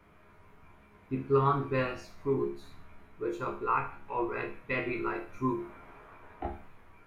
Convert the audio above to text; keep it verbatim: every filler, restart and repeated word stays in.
The plant bears fruits which are black or red berry-like drupe.